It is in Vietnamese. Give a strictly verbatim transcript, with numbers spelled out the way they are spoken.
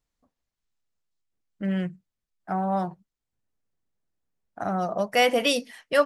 Ừ. Ồ. Ờ, ok thế thì nhưng